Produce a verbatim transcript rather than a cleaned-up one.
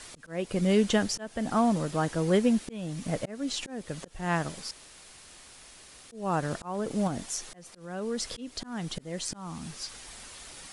The gray canoe jumps up and onward like a living thing at every stroke of the paddles. Water all at once as the rowers keep time to their songs.